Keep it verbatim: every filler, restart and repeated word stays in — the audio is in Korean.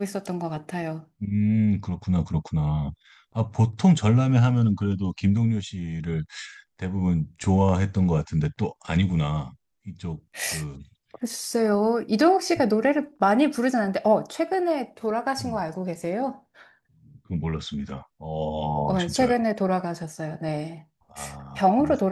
있었던 것 같아요. 음, 그렇구나, 그렇구나. 아, 보통 전람회 하면은 그래도 김동률 씨를 대부분 좋아했던 것 같은데 또 아니구나. 이쪽 그 글쎄요, 이동욱 씨가 노래를 많이 부르진 않는데, 어, 최근에 돌아가신 거 음, 알고 계세요? 그건 몰랐습니다. 어, 어, 진짜요. 최근에 돌아가셨어요. 네. 아, 병으로 몰랐.